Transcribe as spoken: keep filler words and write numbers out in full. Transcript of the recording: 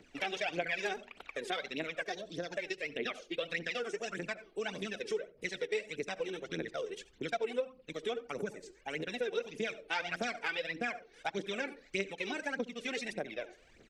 Quitándose a la realidad, pensaba que tenía noventa años y se da cuenta que tiene treinta y dos. Y con treinta y dos no se puede presentar una moción de censura. Es el P P el que está poniendo en cuestión el Estado de Derecho. Y lo está poniendo en cuestión a los jueces, a la independencia del Poder Judicial, a amenazar, a amedrentar, a cuestionar que lo que marca la Constitución es inestabilidad.